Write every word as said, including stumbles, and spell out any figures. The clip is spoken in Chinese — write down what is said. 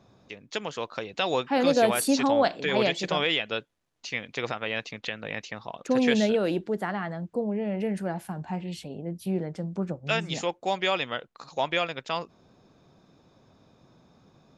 行，这么说可以，但我还有那个更喜欢祁同，祁同伟，对，我觉得祁同他也是个，伟演的挺这个反派演的挺真的，演挺好的，他终于确实。能有一部咱俩能共认认出来反派是谁的剧了，真不容易啊！但你说光标里面黄标那个张